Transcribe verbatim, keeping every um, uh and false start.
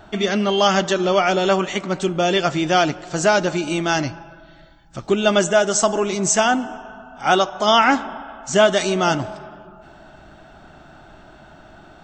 بأن الله جل وعلا له الحكمة البالغة في ذلك فزاد في إيمانه، فكلما ازداد صبر الإنسان على الطاعة زاد إيمانه.